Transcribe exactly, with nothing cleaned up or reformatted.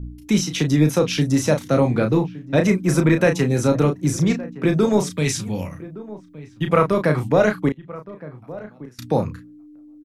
В тысяча девятьсот шестьдесят втором году один изобретательный задрот из СМИ придумал Space War и про то, как в барах появился Понг.